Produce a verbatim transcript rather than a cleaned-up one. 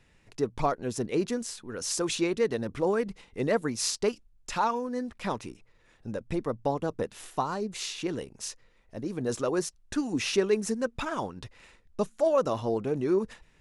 Active partners and agents were associated and employed in every state, town, and county, and the paper bought up at five shillings, and even as low as two shillings in the pound, before the holder knew